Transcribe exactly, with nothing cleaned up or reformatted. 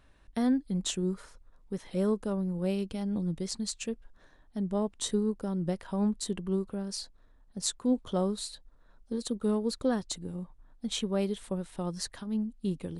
And, in truth, with Hale going away again on a business trip, and Bob too gone back home to the bluegrass, and school closed, the little girl was glad to go, and she waited for her father's coming eagerly.